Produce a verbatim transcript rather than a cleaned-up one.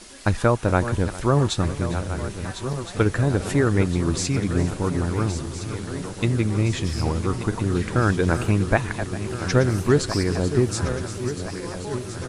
I felt that I could have thrown something at her, but a kind of fear made me receding toward my room. Indignation, however, quickly returned, and I came back, treading briskly as I did so.